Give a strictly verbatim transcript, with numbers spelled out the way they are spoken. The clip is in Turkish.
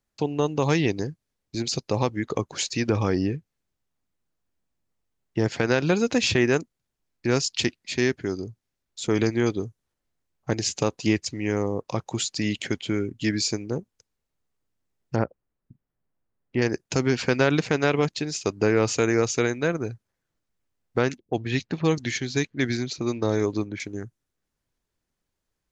ondan daha yeni. Bizim set daha büyük. Akustiği daha iyi. Yani Fenerler zaten şeyden biraz çek- şey yapıyordu. Söyleniyordu. Hani stat yetmiyor, akustiği kötü gibisinden. Ya, yani tabii Fenerli Fenerbahçe'nin stadı, Galatasaray Galatasaray'ın nerede? Ben objektif olarak düşünsek bile bizim stadın daha iyi olduğunu düşünüyorum.